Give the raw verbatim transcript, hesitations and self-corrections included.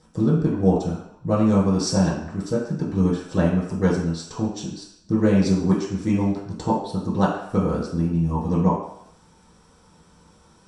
The limpid water running over the sand reflected the bluish flame of the resinous torches, the rays of which revealed the tops of the black firs leaning over the rock.